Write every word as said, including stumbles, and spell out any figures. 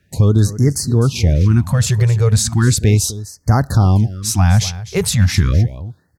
Code is It's Your Show. And of course, you're going to go to squarespace dot com slash It's Your Show.